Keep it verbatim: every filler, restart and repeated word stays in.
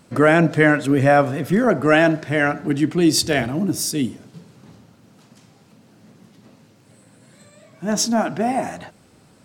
Grandparents we have, if you're a grandparent, would you please stand? I want to see you. That's not bad.